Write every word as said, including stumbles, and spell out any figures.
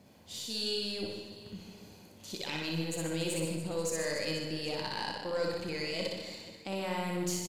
he, he, I mean, he was an amazing composer in the uh, Baroque period, and